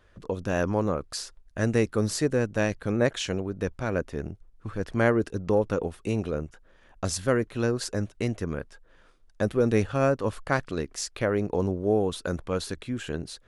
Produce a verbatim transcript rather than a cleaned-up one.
of their monarchs, and they considered their connection with the Palatine, who had married a daughter of England, as very close and intimate, and when they heard of Catholics carrying on wars and persecutions,